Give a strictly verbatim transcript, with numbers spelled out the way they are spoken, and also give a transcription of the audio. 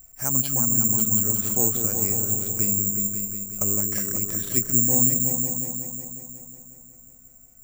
How much one lives under a fourth idea has been a luxury to sleep in the morning?